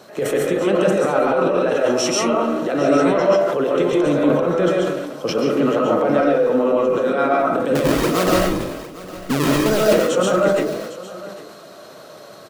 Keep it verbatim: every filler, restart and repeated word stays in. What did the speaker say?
que efectivamente está al borde de la exclusión, ya no digamos colectivos tan importantes, José Luis que nos acompaña como los de la dependencia, ¿no? Personas que